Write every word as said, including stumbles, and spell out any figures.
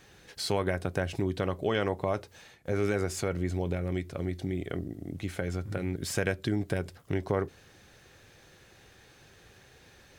szolgáltatást nyújtanak, olyanokat, ez az ez a service modell, amit, amit mi kifejezetten szeretünk, tehát amikor